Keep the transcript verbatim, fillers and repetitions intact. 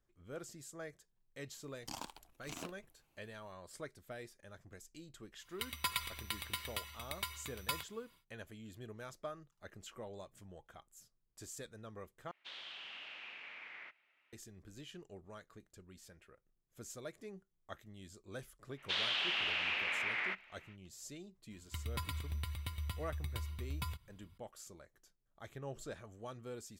vertice select, edge select, face select, and now I'll select a face and I can press E to extrude. I can do Control R, set an edge loop, and if I use middle mouse button, I can scroll up for more cuts. To set the number of cuts, place in position or right click to recenter it. For selecting, I can use left click or right click, whatever you've got selected. I can use C to use a circle tool, or I can press B and do box select. I can also have one vertice